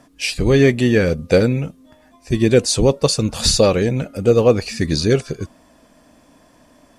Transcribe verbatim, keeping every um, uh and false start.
Ccetwa-agi iɛeddan, tegla-d s waṭas n txessaṛin, ladɣa deg tegzirt.